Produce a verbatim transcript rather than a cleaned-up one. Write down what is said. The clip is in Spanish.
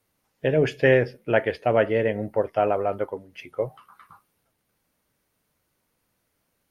¿ era usted la que estaba ayer en un portal hablando con un chico?